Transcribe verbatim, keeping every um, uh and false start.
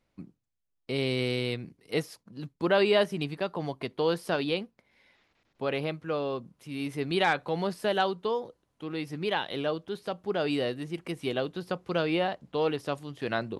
Eh, es pura vida significa como que todo está bien. Por ejemplo, si dices, mira, ¿cómo está el auto? Tú le dices, mira, el auto está pura vida. Es decir, que si el auto está pura vida, todo le está funcionando.